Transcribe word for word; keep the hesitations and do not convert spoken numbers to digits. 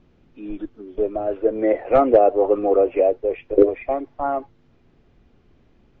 به مرز مهران در واقع مراجعت داشته باشند هم